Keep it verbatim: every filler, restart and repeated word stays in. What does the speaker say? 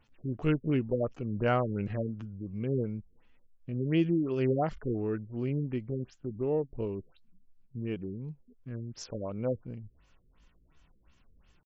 He quickly brought them down and handed them in, and immediately afterwards leaned against the doorpost, knitting, and saw nothing.